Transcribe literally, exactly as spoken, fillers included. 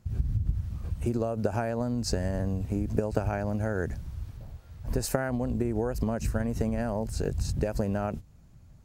he loved the highlands, and he built a highland herd. This farm wouldn't be worth much for anything else. It's definitely not